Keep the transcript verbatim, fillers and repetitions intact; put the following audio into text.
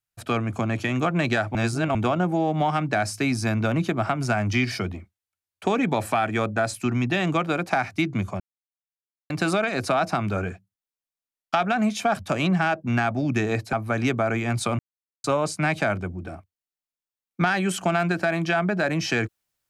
رفتار میکنه که انگار نگهبان زندانه و ما هم دسته زندانی که به هم زنجیر شدیم. طوری با فریاد دستور میده انگار داره تهدید میکنه. انتظار اطاعت هم داره. قبلا هیچ وقت تا این حد نبود احتوالی برای انسان احساس نکرده بودم. مایوس کننده ترین جنبه در این شرکت